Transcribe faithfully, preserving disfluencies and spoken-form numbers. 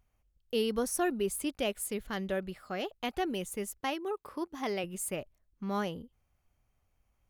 এই বছৰ বেছি টেক্স ৰিফাণ্ডৰ বিষয়ে এটা মেছেজ পাই মোৰ খুব ভাল লাগিছে। মই